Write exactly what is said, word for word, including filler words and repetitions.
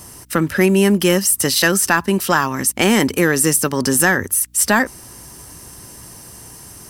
From premium gifts to show-stopping flowers and irresistible desserts, start